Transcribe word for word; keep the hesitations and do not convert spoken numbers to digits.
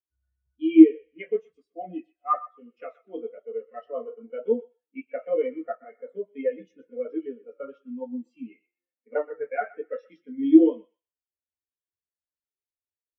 И мне хочется вспомнить акцию «Час кода», которая прошла в этом году, и к которой мы, как Microsoft, и я лично приложили достаточно много усилий. И в рамках этой акции почти что миллион